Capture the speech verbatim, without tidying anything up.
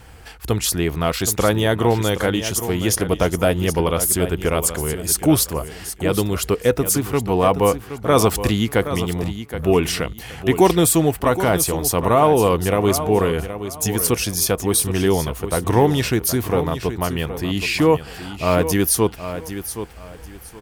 В том числе и в нашей стране огромное количество. Если бы тогда не было расцвета пиратского искусства, я думаю, что эта цифра была бы раза в три, как минимум, больше. Рекордную сумму в прокате он собрал, мировые сборы девятьсот шестьдесят восемь миллионов. Это огромнейшая цифра на тот момент. И еще девятьсот...